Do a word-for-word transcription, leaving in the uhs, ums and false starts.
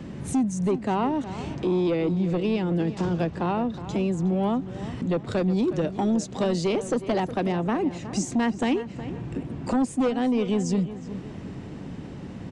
Du décor et euh, livré en un temps record, quinze mois. Le premier de onze projets, ça c'était la première vague. Puis ce matin, considérant les résultats,